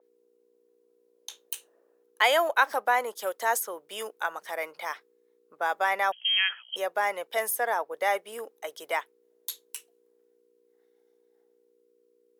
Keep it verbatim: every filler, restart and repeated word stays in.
A yau aka bani kyauta sau biyu a makaranta. Babana ya bani fensira guda biyu a gida.